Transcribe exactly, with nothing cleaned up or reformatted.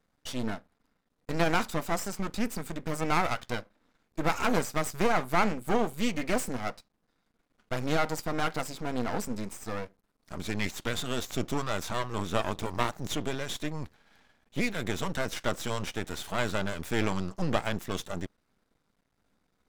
China. In der Nacht verfasst es Notizen für die Personalakte. Über alles, was wer, wann, wo, wie gegessen hat. Bei mir hat es vermerkt, dass ich mal in den Außendienst soll. Haben Sie nichts Besseres zu tun, als harmlose Automaten zu belästigen? Jeder Gesundheitsstation steht es frei, seine Empfehlungen unbeeinflusst an die